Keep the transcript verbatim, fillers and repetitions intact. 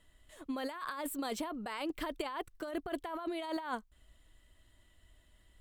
मला आज माझ्या बँक खात्यात कर परतावा मिळाला.